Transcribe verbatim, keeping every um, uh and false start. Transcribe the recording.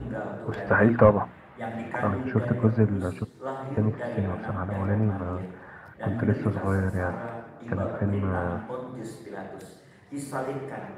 مستحيل طبعا. انا شفت الجزء اللي شفت التاني في السينما، بصراحة الاولاني ما كنت لسه صغير يعني. كان الفيلم